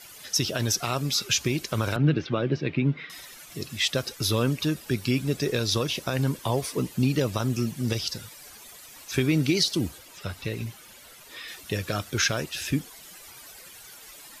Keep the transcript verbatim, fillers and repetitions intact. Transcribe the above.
sich eines Abends spät am Rande des Waldes erging, der die Stadt säumte, begegnete er solch einem auf und nieder wandelnden Wächter. »Für wen gehst du?« fragte er ihn. Der gab Bescheid, fügte